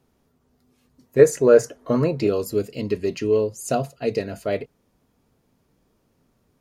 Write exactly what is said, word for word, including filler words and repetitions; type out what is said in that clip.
This list only deals with individual, self-identified